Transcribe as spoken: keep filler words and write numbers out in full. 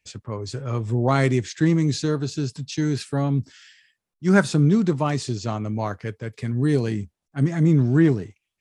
I suppose, a variety of streaming services to choose from. You have some new devices on the market that can really, I mean, I mean, really